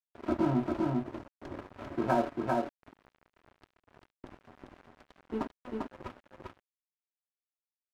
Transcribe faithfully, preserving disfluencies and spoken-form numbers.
we have we have